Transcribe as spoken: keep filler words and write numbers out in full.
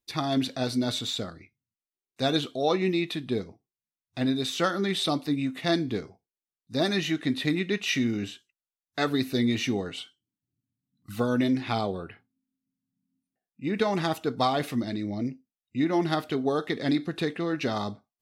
times as necessary. That is all you need to do, and it is certainly something you can do. Then as you continue to choose, everything is yours. Vernon Howard. You don't have to buy from anyone. You don't have to work at any particular job.